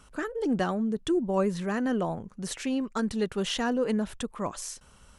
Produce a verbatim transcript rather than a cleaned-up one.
Scrambling down, the two boys ran along the stream until it was shallow enough to cross.